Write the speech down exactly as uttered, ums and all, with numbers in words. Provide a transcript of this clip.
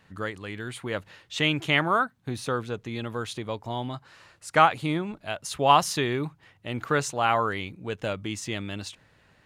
great leaders. We have Shane Kammerer, who serves at the University of Oklahoma, Scott Hume at SWOSU, and Chris Lowry with uh, B C M Ministry.